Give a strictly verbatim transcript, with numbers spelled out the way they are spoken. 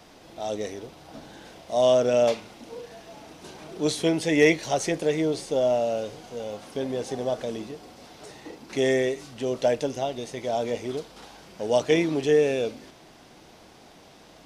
आ गया हीरो। और उस फिल्म से यही खासियत रही, उस फिल्म या सिनेमा कह लीजिए, कि जो टाइटल था जैसे कि आ गया हीरो, वाकई मुझे